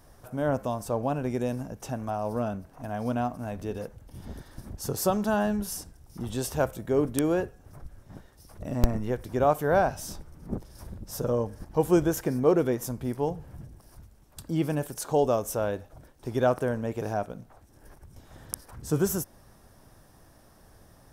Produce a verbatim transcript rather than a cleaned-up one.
marathon, so I wanted to get in a ten mile run, and I went out and I did it. So sometimes you just have to go do it, and you have to get off your ass. So hopefully this can motivate some people, even if it's cold outside, to get out there and make it happen. So this is